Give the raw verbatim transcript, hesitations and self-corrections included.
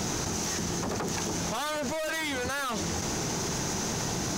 I'm gonna put it even now.